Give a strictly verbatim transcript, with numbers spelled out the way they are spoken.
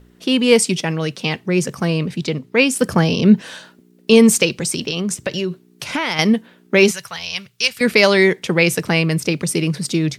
habeas, you generally can't raise a claim if you didn't raise the claim in state proceedings, but you can raise the claim if your failure to raise the claim in state proceedings was due to